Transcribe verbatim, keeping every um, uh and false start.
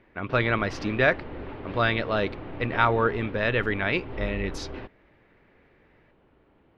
I'm playing it on my Steam Deck. I'm playing it like an hour in bed every night, and it's